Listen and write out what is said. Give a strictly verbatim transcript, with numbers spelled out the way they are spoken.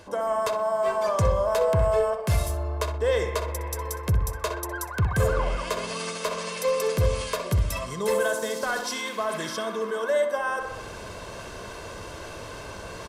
Hey. Inúmeras tentativas deixando meu legado.